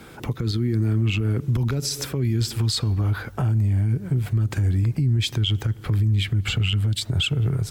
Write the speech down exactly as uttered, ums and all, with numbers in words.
pokazuje nam, że bogactwo jest w osobach, a nie w materii i myślę, że tak powinniśmy przeżywać nasze relacje.